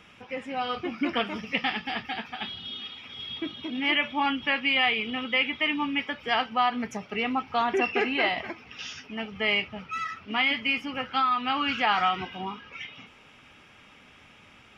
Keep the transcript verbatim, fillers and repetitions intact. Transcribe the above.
कैसी कर मेरे फोन पे भी आई नग देख तेरी मम्मी तो अखबार में छप रही है, मैं कहाँ छप रही है नग देख मैं ये दीसू का काम है वही जा रहा हूँ मैं वहाँ